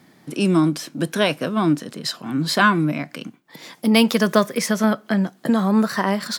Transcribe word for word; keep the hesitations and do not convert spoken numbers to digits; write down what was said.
iemand betrekken, want het is gewoon een samenwerking. En denk je dat dat, is dat een, een, een handige eigenschap?